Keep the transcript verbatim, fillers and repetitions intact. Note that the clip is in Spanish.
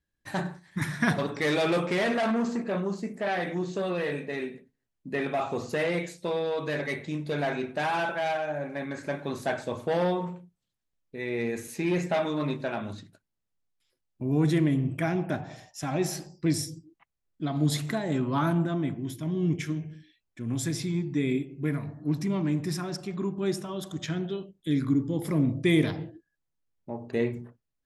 Porque lo, lo que es la música, música, el uso del, del, del bajo sexto, del requinto de la guitarra, me mezclan con saxofón, eh, sí está muy bonita la música. Oye, me encanta. Sabes, pues la música de banda me gusta mucho. Yo no sé si de, bueno, últimamente, ¿sabes qué grupo he estado escuchando? El grupo Frontera. Ok.